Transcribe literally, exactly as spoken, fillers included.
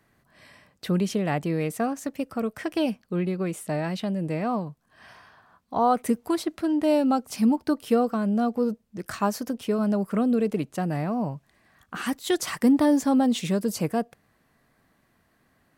조리실 라디오에서 스피커로 크게 울리고 있어요 하셨는데요. 어, 듣고 싶은데 막 제목도 기억 안 나고 가수도 기억 안 나고 그런 노래들 있잖아요. 아주 작은 단서만 주셔도 제가